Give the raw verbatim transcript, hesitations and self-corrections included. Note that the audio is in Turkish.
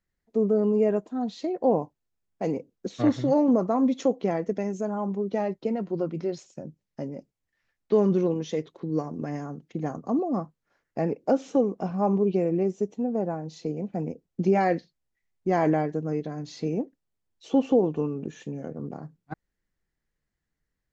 Farklılığını yaratan şey o. Hani Hı sosu hı. olmadan birçok yerde benzer hamburger gene bulabilirsin. Hani dondurulmuş et kullanmayan filan ama yani asıl hamburgere lezzetini veren şeyin hani diğer yerlerden ayıran şeyin sos olduğunu düşünüyorum ben.